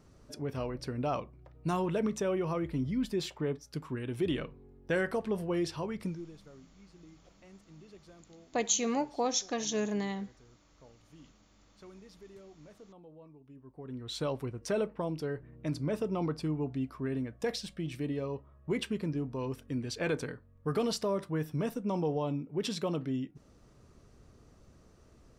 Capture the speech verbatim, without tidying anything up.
with how it turned out. Now let me tell you how you can use this script to create a video. There are a couple of ways how we can do this very easily, and in this example, почему кошка жирная? So in this video, method number one will be recording yourself with a teleprompter, and method number two will be creating a text-to-speech video, which we can do both in this editor. We're gonna start with method number one, which is gonna be